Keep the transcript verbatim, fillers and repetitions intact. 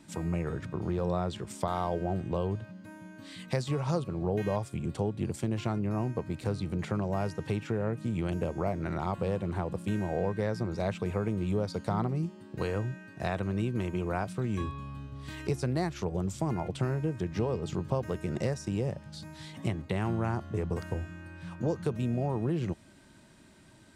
for marriage but realize your file won't load? Has your husband rolled off of you, told you to finish on your own, but because you've internalized the patriarchy, you end up writing an op-ed on how the female orgasm is actually hurting the U S economy? Well, Adam and Eve may be right for you. It's a natural and fun alternative to joyless Republican S E X, and downright biblical. What could be more original?